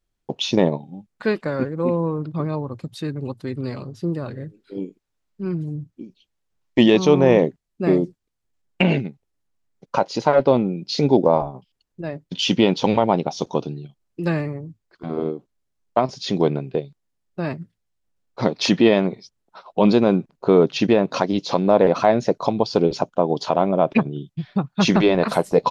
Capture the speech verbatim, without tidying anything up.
겹치네요. 그러니까요. 이런 방향으로 겹치는 것도 있네요. 신기하게. 그, 음, 그 어, 예전에 네, 그 같이 살던 친구가 네, 지비엔 정말 많이 갔었거든요. 네, 그 프랑스 친구였는데 네. 지비엔 언제는 그 지비엔 가기 전날에 하얀색 컨버스를 샀다고 자랑을 하더니 지비엔에 갈 때